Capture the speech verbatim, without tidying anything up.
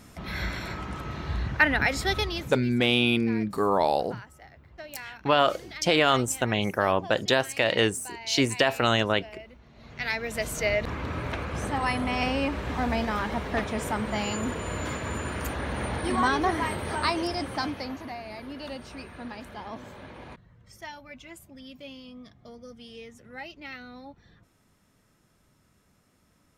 I don't know. I just feel like it needs the to be main girl. So, yeah, well, Taeyeon's the main girl, but Jessica is, she's definitely like... And I resisted. So I may or may not have purchased something. You Mama, I needed something today. I needed a treat for myself. So we're just leaving Ogilvy's right now.